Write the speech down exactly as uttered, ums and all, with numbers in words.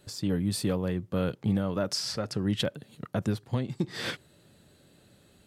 C or U C L A, but you know that's that's a reach at at this point.